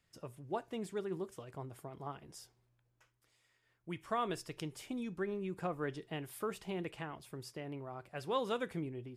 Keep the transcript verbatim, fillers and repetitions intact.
of what things really looked like on the front lines. We promise to continue bringing you coverage and first-hand accounts from Standing Rock, as well as other communities,